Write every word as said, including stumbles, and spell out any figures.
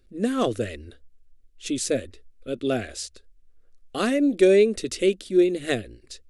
"Now then," she said at last, "I'm going to take you in hand.